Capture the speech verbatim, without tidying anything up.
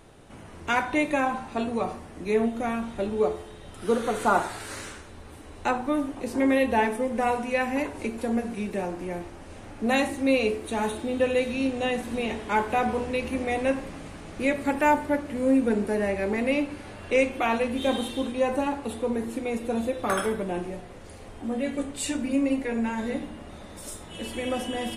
आटे का हलवा, गेहूं का हलवा, गुड़ प्रसाद। अब इसमें मैंने ड्राई फ्रूट डाल दिया है, एक चम्मच घी डाल दिया है। न इसमें चाशनी डलेगी, न इसमें आटा बुनने की मेहनत, ये फटाफट यूं ही बनता जाएगा। मैंने एक पार्ले जी का बिस्कुट लिया था, उसको मिक्सी में इस तरह से पाउडर बना लिया। मुझे कुछ भी नहीं करना है इसमें, बस मैं